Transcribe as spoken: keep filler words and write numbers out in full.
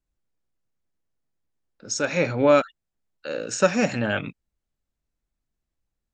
صحيح هو صحيح نعم.